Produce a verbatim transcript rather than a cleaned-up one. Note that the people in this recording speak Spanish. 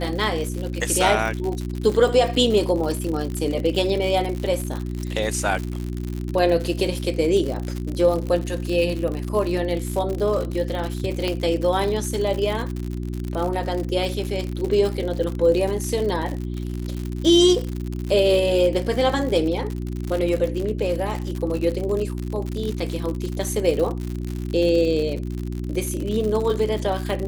a nadie, sino que Exacto. crear tu, tu propia pyme, como decimos en Chile, pequeña y mediana empresa. Exacto. Bueno, ¿qué quieres que te diga? Yo encuentro que es lo mejor. Yo en el fondo, yo trabajé treinta y dos años asalariada para una cantidad de jefes estúpidos que no te los podría mencionar. Y eh, después de la pandemia, bueno, yo perdí mi pega y como yo tengo un hijo autista, que es autista severo, eh, decidí no volver a trabajar